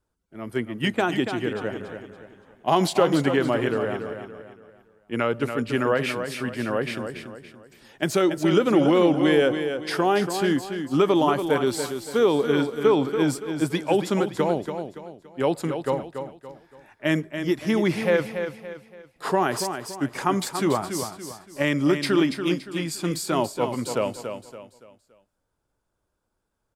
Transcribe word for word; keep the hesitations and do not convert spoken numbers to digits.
And I'm thinking, you can't get your head around it. I'm struggling to get my head around it. You know, different generations, three generations. And so we live in a world where trying to live a life that is filled is, filled is, is the ultimate goal. The ultimate goal. And yet here we have Christ who comes to us and literally empties himself of himself.